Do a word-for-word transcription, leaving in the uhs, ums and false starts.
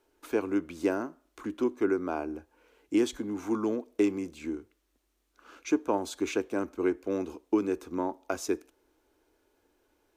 faire le bien plutôt que le mal? Et est-ce que nous voulons aimer Dieu? Je pense que chacun peut répondre honnêtement à cette question.